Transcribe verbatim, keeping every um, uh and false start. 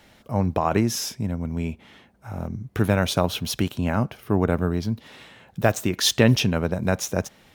own bodies, you know, when we um, prevent ourselves from speaking out for whatever reason. That's the extension of it, and that's that's